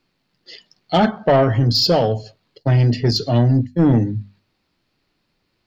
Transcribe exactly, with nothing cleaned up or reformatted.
Akbar himself planned his own tomb.